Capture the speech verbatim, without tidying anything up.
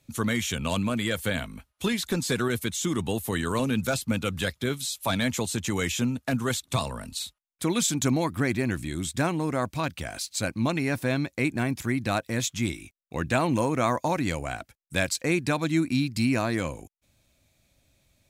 Information on Money F M. Please consider if it's suitable for your own investment objectives, financial situation, and risk tolerance. To listen to more great interviews, download our podcasts at money f m eight nine three dot s g or download our audio app. That's A W E D I O.